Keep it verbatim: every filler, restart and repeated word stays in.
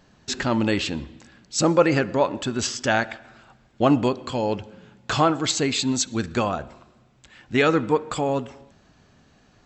This combination. Somebody had brought into the stack one book called Conversations with God. The other book called